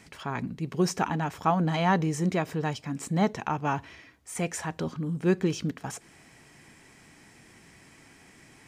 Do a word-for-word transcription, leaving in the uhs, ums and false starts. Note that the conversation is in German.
fragen. Die Brüste einer Frau, naja, die sind ja vielleicht ganz nett, aber Sex hat doch nun wirklich mit was